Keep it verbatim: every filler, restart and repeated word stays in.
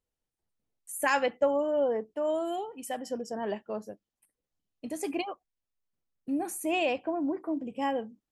sabe todo de todo y sabe solucionar las cosas. Entonces creo, no sé, es como muy complicado.